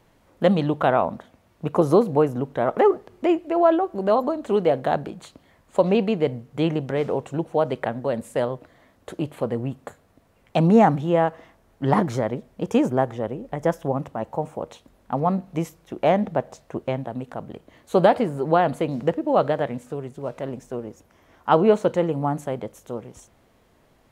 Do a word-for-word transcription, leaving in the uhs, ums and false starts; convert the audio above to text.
let me look around. Because those boys looked around. They, they, they, were look, they were going through their garbage for maybe the daily bread or to look for what they can go and sell to eat for the week. And me, I'm here, luxury. It is luxury. I just want my comfort. I want this to end, but to end amicably. So that is why I'm saying the people who are gathering stories, who are telling stories, are we also telling one-sided stories?